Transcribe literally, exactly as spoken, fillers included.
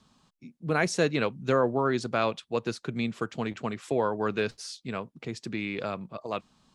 when I said, you know, there are worries about what this could mean for twenty twenty-four, were this, you know, case to be um, allowed